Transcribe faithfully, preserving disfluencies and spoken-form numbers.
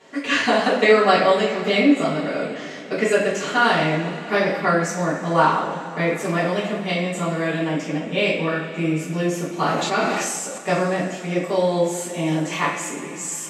They were my only companions on the road, because at the time, private cars weren't allowed, right? So my only companions on the road in nineteen ninety-eight were these blue supply trucks, government vehicles, and taxis.